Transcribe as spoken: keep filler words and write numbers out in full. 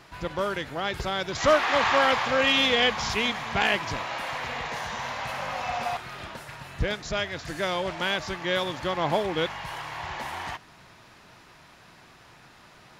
To Burdick, right side of the circle for a three, and she bags it. Ten seconds to go, and Massengale is going to hold it.